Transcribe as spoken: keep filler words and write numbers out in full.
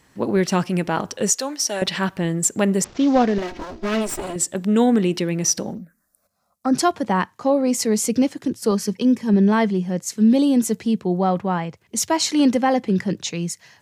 what we were talking about. A storm surge happens when the seawater level rises abnormally during a storm. On top of that, coral reefs are a significant source of income and livelihoods for millions of people worldwide, especially in developing countries,